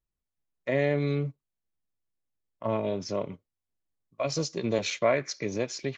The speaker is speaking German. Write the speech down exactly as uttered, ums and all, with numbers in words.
Ähm, also, was ist in der Schweiz gesetzlich